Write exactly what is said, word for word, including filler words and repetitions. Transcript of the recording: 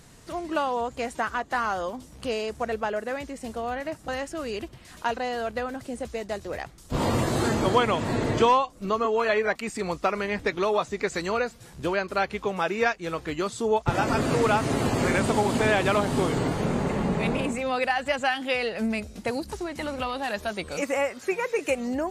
Un globo que está atado, que por el valor de veinticinco dólares puede subir alrededor de unos quince pies de altura. Bueno, yo no me voy a ir de aquí sin montarme en este globo, así que señores, yo voy a entrar aquí con María y en lo que yo subo a las alturas, regreso con ustedes allá a los estudios. Buenísimo, gracias Ángel. Me, ¿Te gusta subirte los globos aerostáticos? Eh, fíjate que no.